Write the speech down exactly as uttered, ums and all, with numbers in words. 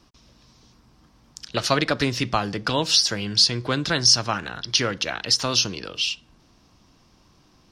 La fábrica principal de Gulfstream se encuentra en Savannah, Georgia, Estados Unidos.